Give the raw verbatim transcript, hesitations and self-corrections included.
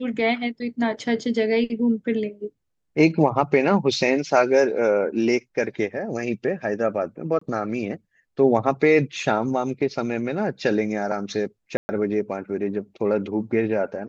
दूर गए हैं तो इतना अच्छा अच्छा जगह ही घूम फिर लेंगे। एक वहां पे ना हुसैन सागर लेक करके है, वहीं पे हैदराबाद में बहुत नामी है। तो वहां पे शाम वाम के समय में ना चलेंगे आराम से, चार बजे पांच बजे जब थोड़ा धूप गिर जाता है